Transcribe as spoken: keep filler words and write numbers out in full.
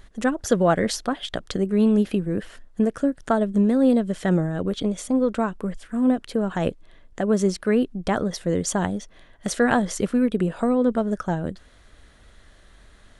The drops of water splashed up to the green leafy roof, and the clerk thought of the million of ephemera which in a single drop were thrown up to a height that was as great, doubtless for their size, as for us if we were to be hurled above the clouds.